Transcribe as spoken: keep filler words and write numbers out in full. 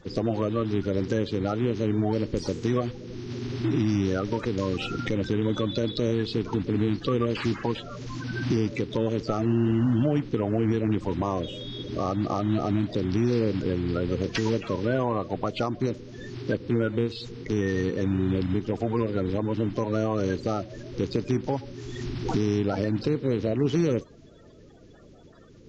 Estamos jugando en diferentes escenarios, hay muy buena expectativa y algo que nos, que nos tiene muy contentos es el cumplimiento de los equipos y que todos están muy pero muy bien uniformados. Han, han, han entendido el, el, el objetivo del torneo, la Copa Champions. Es la primera vez que en el microfútbol organizamos un torneo de, esta, de este tipo y la gente pues ha lucido.